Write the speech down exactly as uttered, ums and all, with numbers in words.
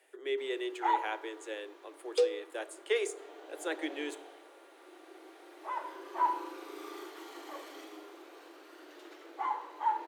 maybe an injury happens, and unfortunately, if that's the case, that's not good news.